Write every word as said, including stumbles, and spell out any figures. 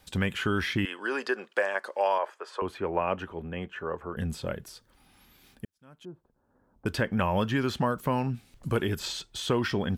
to make sure she really didn't back off the sociological nature of her insights. It's not just the technology of the smartphone, but its social and